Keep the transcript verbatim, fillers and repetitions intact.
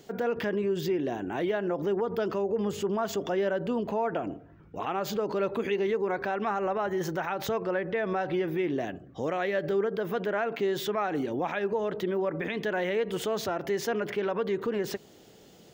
dalka New Zealand ayaa noqday wadanka ugu musuqmaasuqa yar adduunka oo dhan waxaana sidoo kale ku xigay iyaguna kaalmaha labaad iyo saddexaad soo galay Denmark iyo Finland hore ayaa dawladda federaalka ee Soomaaliya waxay uga hortimi warbixintan ay hay'addu soo saartay sanadkii laba kun iyo